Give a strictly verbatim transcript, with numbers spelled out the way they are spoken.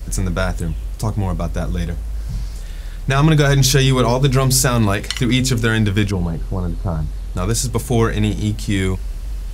It's in the bathroom. Talk more about that later. Now I'm going to go ahead and show you what all the drums sound like through each of their individual mics, one at a time. Now this is before any E Q